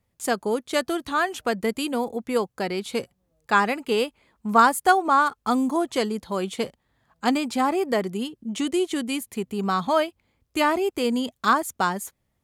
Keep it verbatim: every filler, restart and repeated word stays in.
સકોચ ચતુર્થાંશ પદ્ધતિનો ઉપયોગ કરે છે કારણ કે વાસ્તવમાં અંગો ચલિત હોય છે અને જ્યારે દર્દી જુદી જુદી સ્થિતિમાં હોય ત્યારે તેની આસપાસ